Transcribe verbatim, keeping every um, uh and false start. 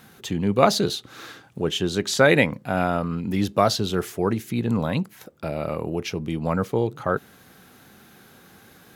two new buses, which is exciting. Um, these buses are forty feet in length, uh, which will be wonderful. Cart